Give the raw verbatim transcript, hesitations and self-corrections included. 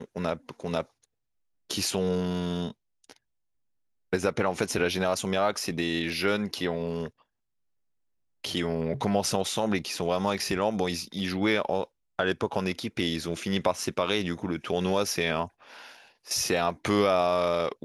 on a, qu'on a, qui sont, on les appelle en fait, c'est la génération miracle, c'est des jeunes qui ont, qui ont commencé ensemble et qui sont vraiment excellents. Bon, ils, ils jouaient en- à l'époque en équipe et ils ont fini par se séparer. Et du coup, le tournoi, c'est un, c'est un peu à,